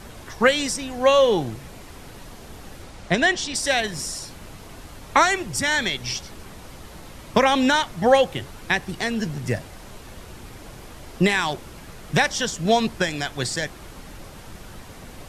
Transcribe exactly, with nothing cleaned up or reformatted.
Crazy road. And then she says, I'm damaged, but I'm not broken at the end of the day. Now, that's just one thing that was said.